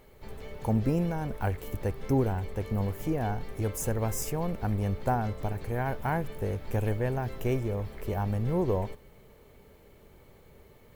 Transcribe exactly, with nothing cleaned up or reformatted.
Combinan arquitectura, tecnología y observación ambiental para crear arte que revela aquello que a menudo